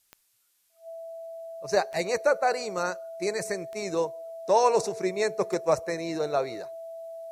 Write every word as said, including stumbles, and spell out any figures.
O sea, en esta tarima tiene sentido todos los sufrimientos que tú has tenido en la vida.